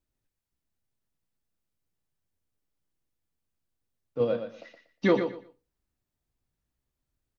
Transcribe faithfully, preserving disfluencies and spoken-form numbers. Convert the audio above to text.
对，就